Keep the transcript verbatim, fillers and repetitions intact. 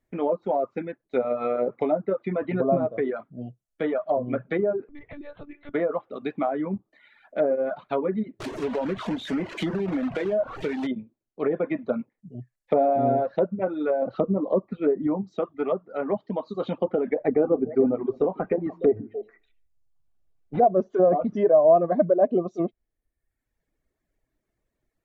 نوصوا عاصمة بولندا في مدينة اسمها بيا. بيا اه بيا بيا رحت قضيت معاه يوم. آه حوالي أربعمية خمسمية كيلو من بيا برلين، قريبة جدا. فخدنا خدنا القطر يوم صد رد. انا رحت مخصوص عشان خاطر اجرب الدونر، وبصراحة كان يستاهل. لا بس كتير، وانا بحب الاكل بس مش